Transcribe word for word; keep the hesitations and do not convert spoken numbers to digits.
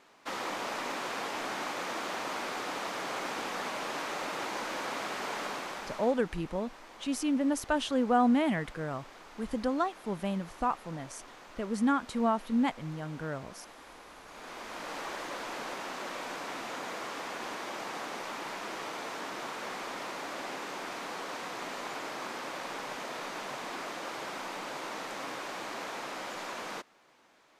To older people, she seemed an especially well-mannered girl, with a delightful vein of thoughtfulness that was not too often met in young girls.